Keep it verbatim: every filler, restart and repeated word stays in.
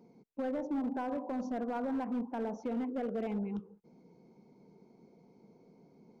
Fue desmontado y conservado en las instalaciones del gremio.